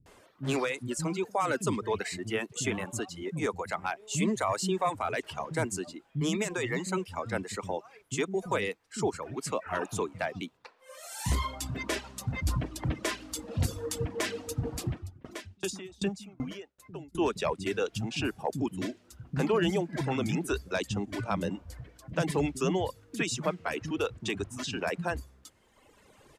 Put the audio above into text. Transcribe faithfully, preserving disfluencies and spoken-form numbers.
因为你曾经花了这么多的时间训练自己越过障碍，寻找新方法来挑战自己，你面对人生挑战的时候，绝不会束手无策而坐以待毙。这些身轻如燕、动作矫捷的城市跑酷族，很多人用不同的名字来称呼他们，但从泽诺最喜欢摆出的这个姿势来看，